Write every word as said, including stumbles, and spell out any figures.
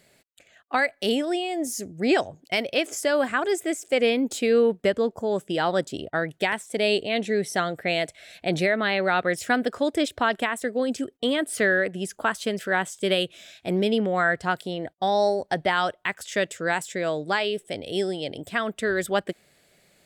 Are aliens real? And if so, how does this fit into biblical theology? Our guests today, Andrew Sonkrant and Jeremiah Roberts from the Cultish podcast, are going to answer these questions for us today and many more, talking all about extraterrestrial life and alien encounters, what the